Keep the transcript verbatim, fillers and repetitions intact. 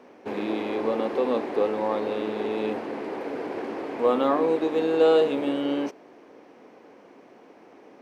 ونتوكل عليه ونعوذ بالله من